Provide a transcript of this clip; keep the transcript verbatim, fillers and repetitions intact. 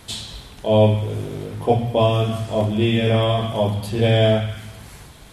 av eh, koppar, av lera, av trä,